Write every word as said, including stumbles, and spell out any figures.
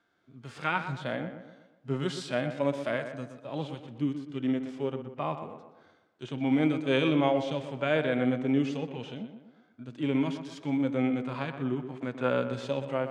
bevragend zijn, bewust zijn van het feit dat alles wat je doet door die metaforen bepaald wordt. Dus op het moment dat we helemaal onszelf voorbij rennen met de nieuwste oplossing, dat Elon Musk dus komt met een, met een Hyperloop of met de, de self-driving